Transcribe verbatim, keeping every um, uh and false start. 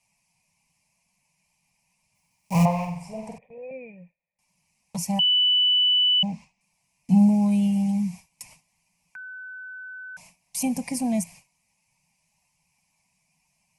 Mm, siento que, o sea, muy, siento que es una